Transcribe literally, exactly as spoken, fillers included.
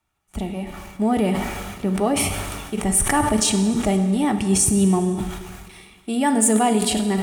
В траве море, любовь и тоска почему-то необъяснимому. Ее называли чернокожей.